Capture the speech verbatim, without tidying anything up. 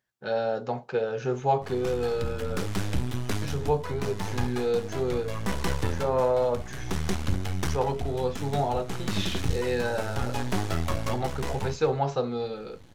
Heu, donc heu, je vois que, heu, je vois que tu, heu, tu, heu, tu as tu tu as recours souvent à la triche et heu, en tant que professeur, moi ça me